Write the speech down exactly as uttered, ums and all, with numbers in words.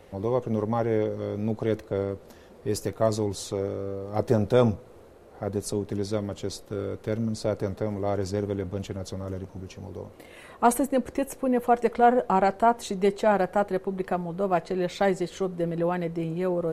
Moldova, prin urmare, nu cred că este cazul să atentăm, haideți să utilizăm acest termen, să atentăm la rezervele Băncii Naționale a Republicii Moldova. Astăzi ne puteți spune foarte clar, a arătat și de ce a arătat Republica Moldova acele șaizeci și opt de milioane de euro